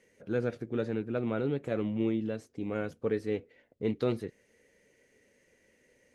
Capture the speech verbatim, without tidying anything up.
Las articulaciones de las manos me quedaron muy lastimadas por ese entonces.